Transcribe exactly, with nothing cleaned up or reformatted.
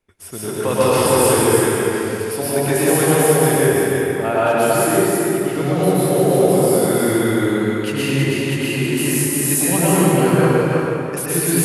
Ce n'est pas vrai. Ce sont des questions énormes. Ah, tu sais, je me demande qui, qui, qui, qui, c'est quoi? Est-ce que